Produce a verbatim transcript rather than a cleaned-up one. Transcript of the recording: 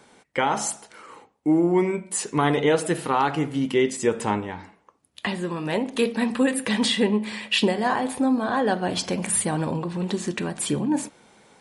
Gast. Und meine erste Frage, wie geht's dir, Tanja? Also im Moment geht mein Puls ganz schön schneller als normal, aber ich denke, es ist ja auch eine ungewohnte Situation.